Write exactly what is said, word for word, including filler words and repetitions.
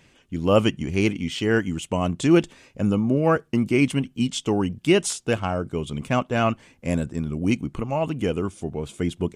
You love it, you hate it, you share it, you respond to it. And the more engagement each story gets, the higher it goes in the countdown. And at the end of the week, we put them all together for both Facebook